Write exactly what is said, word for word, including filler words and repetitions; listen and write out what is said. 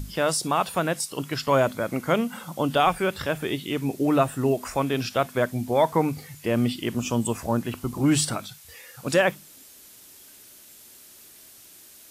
smart vernetzt und gesteuert werden können, und dafür treffe ich eben Olaf Log von den Stadtwerken Borkum, der mich eben schon so freundlich begrüßt hat. Und der